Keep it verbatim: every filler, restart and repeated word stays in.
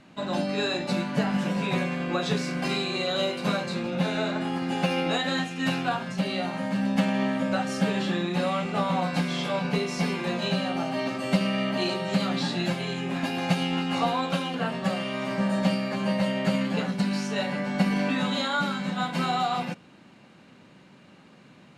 Pendant que tu t'articules, moi je soupire et toi tu me menaces de partir. Parce que je hurle quand tu chantes tes souvenirs. Eh bien chérie, prends donc la porte, car tu sais, plus rien ne m'importe.